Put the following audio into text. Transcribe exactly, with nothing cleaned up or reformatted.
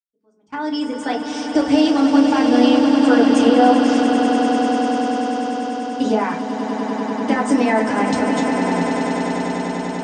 Mentalities, it's like they'll pay you one point five million dollars for a potato. Yeah, that's America in twenty twenty-one.